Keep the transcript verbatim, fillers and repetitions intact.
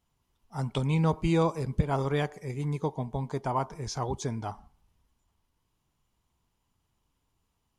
Antonino Pio enperadoreak eginiko konponketa bat ezagutzen da.